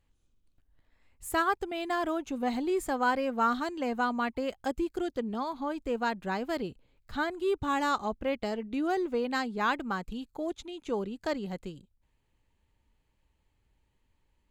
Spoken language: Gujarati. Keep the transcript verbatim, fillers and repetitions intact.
સાત મેના રોજ વહેલી સવારે વાહન લેવા માટે અધિકૃત ન હોય તેવા ડ્રાઈવરે ખાનગી ભાડા ઓપરેટર ડ્યુઅલ વેના યાર્ડમાંથી કોચની ચોરી કરી હતી.